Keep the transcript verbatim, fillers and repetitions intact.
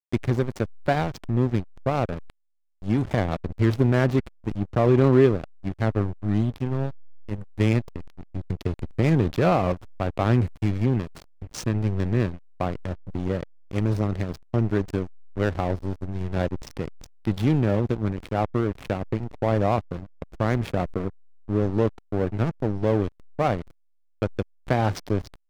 Because if it's a fast-moving product, you have, and here's the magic that you probably don't realize, you have a regional advantage that you can take advantage of by buying a few units and sending them in by F B A. Amazon has hundreds of warehouses in the United States. Did you know that when a shopper is shopping, quite often, a Prime shopper will look for not the lowest price, but the fastest